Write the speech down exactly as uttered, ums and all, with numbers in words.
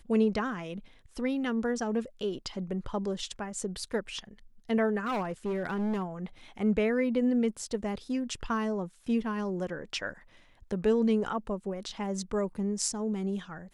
When he died, three numbers out of eight had been published by subscription, and are now, I fear, unknown, and buried in the midst of that huge pile of futile literature, the building up of which has broken so many hearts.